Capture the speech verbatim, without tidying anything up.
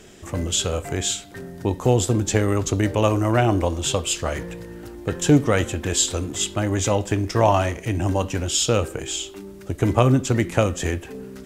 from the surface will cause the material to be blown around on the substrate, but too great a distance may result in dry, inhomogeneous surface. The component to be coated